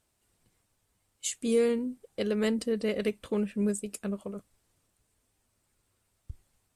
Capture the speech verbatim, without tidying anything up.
Spielen Elemente der elektronischen Musik eine Rolle?